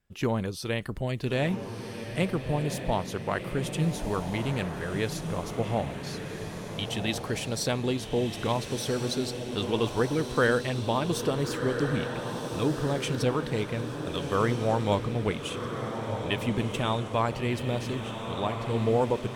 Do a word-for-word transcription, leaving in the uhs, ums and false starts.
Join us at Anchor Point today. Anchor Point is sponsored by Christians who are meeting in various gospel homes. Each of these Christian assemblies holds gospel services as well as regular prayer and Bible studies throughout the week. No collection is ever taken, and a very warm welcome awaits you. And if you've been challenged by today's message, would like to know more about the